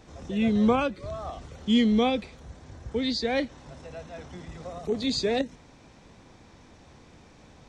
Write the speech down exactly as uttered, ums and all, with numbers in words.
You mug. You mug. What did you say? I said I know who you are. What did you say?